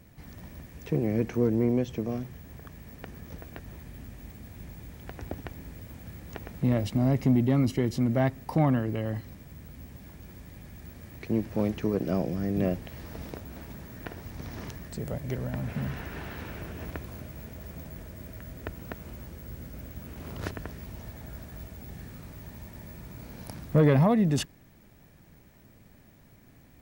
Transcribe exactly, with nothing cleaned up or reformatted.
Turn your head toward me, Mister Vaughn. Yes, now that can be demonstrated. It's in the back corner there. Can you point to it and outline that? Let's see if I can get around here. Very good. How would you describe